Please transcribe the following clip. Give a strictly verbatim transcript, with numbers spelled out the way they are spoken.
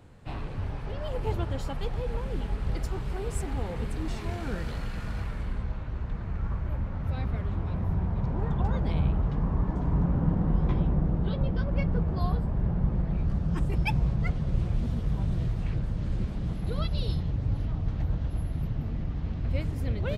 What do you mean who cares about their stuff? They paid money. It's replaceable. It's insured. Firefighters matter. Where are they? Don't you come get too close? Junie! This is gonna